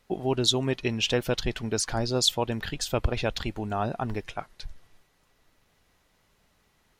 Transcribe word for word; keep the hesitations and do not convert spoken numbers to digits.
wurde somit in Stellvertretung des Kaisers vor dem Kriegsverbrechertribunal angeklagt.